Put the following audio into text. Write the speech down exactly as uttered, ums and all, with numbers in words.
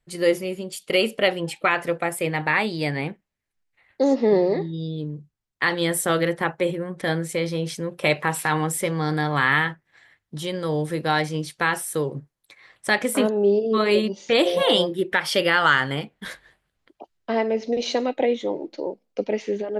de dois mil e vinte e três para vinte e quatro eu passei na Bahia, né? Uhum. E a minha sogra tá perguntando se a gente não quer passar uma semana lá de novo, igual a gente passou. Só que assim, Amiga do foi céu. perrengue pra chegar lá, né? Ai, mas me chama pra ir junto. Tô precisando